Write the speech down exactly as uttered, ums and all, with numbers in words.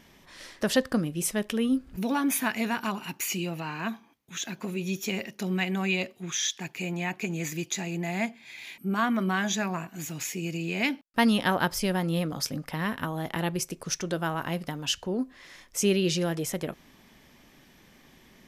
To všetko mi vysvetlí. Volám sa Eva Al-Apsijová. Už ako vidíte, to meno je už také nejaké nezvyčajné. Mám manžela zo Sýrie. Pani Al-Apsijová nie je moslimka, ale arabistiku študovala aj v Damašku. V Sýrii žila desať rokov.